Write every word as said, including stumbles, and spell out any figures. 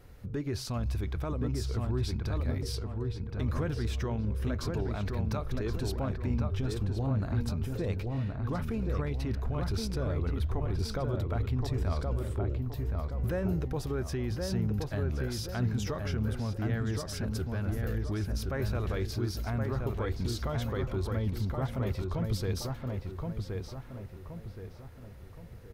biggest scientific developments biggest of, scientific recent developments of recent decades. Incredibly strong, flexible Incredibly and strong, conductive, despite being just one atom thick, graphene thick. created quite graphene a stir when it was probably discovered back in two thousand four. Then the possibilities then seemed the possibilities endless, and construction was one of the areas set to benefit, with space elevators and record-breaking skyscrapers made from graphinated composites.